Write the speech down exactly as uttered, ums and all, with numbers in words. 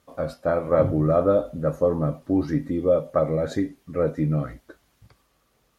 Està regulada de forma positiva per l'àcid retinoic.